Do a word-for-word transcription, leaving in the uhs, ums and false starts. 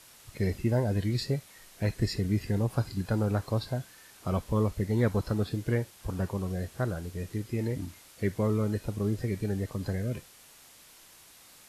que decidan adherirse a este servicio, ¿no? Facilitando las cosas a los pueblos pequeños, apostando siempre por la economía de escala. Ni que decir tiene, hay pueblos en esta provincia que tienen diez contenedores.